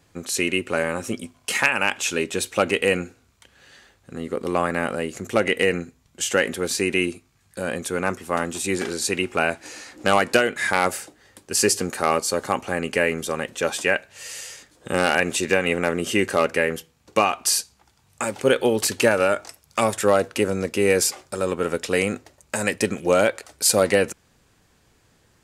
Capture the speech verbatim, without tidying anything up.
C D player, and I think you can actually just plug it in, and then you've got the line out there. You can plug it in straight into a C D, uh, into an amplifier, and just use it as a C D player. Now I don't have the system card, so I can't play any games on it just yet, uh, and you don't even have any HuCard games, but I put it all together after I'd given the gears a little bit of a clean, and it didn't work, so I gave